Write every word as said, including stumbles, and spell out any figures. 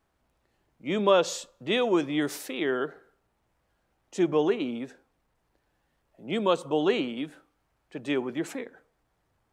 You must deal with your fear to believe, and you must believe to deal with your fear.